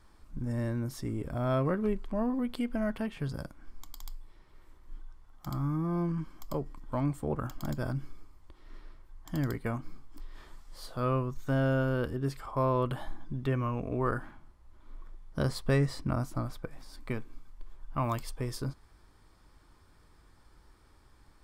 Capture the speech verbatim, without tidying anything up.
Then let's see, uh, where do we, where were we keeping our textures at? Um, oh, wrong folder, my bad. There we go. So the, it is called demo or the space. No, that's not a space. Good. I don't like spaces.